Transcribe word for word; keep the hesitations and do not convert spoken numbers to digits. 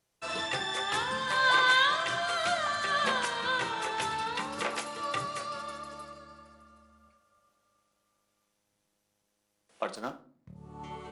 अर्चना,